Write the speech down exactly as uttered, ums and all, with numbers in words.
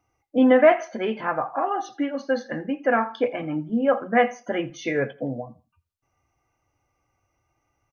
Yn de wedstriid hawwe alle spylsters in wyt rokje en in giel wedstriidshirt oan.